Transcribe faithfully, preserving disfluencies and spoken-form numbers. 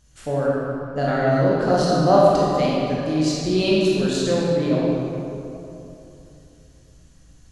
For then our little cousin loved to think that these beings were still real.